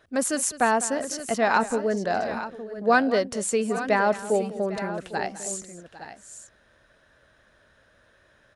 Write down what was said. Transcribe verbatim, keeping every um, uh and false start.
Missus Sparsit, at her upper window, wondered to see his bowed form haunting the place.